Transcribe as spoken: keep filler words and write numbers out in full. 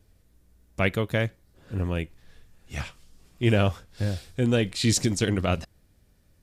bike okay? And I'm like, yeah, you know, yeah. And like, she's concerned about that.